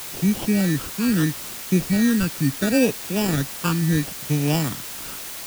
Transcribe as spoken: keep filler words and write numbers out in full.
You see on the screen, he's hanging a Confederate flag on his garage.